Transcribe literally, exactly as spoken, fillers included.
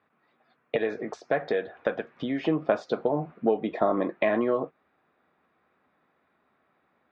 It is expected that the Fusion Festival will become an annual